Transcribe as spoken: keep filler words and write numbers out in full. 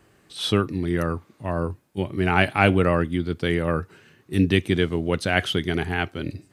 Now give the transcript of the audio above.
certainly are, are well, I mean, I, I would argue that they are indicative of what's actually going to happen